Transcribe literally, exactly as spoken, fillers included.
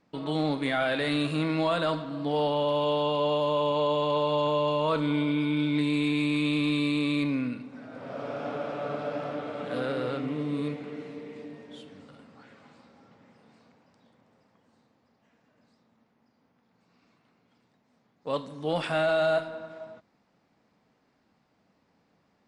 المغضوب عليهم ولا الضالين آمين. والضحى